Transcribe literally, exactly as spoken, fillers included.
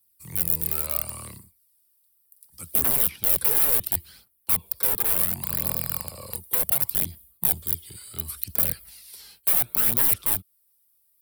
такие рыночные экономики под контролем Компартии, ну, то есть в Китае. Я так полагаю, что